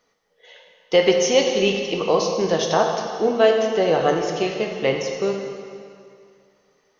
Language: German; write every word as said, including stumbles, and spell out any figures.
Der Bezirk liegt im Osten der Stadt, unweit der Johanniskirche Flensburg.